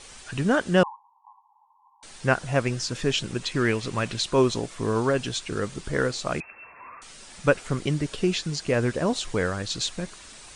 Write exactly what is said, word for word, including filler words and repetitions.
I do not know, not having sufficient materials at my disposal for a register of the parasite, but from indications gathered elsewhere, I suspect